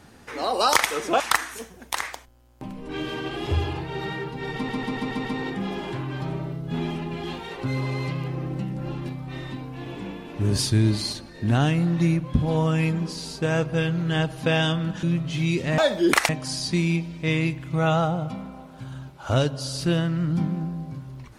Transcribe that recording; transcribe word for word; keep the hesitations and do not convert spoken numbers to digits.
好了，that's right. This is ninety point seven F M G X C A C R A Hudson.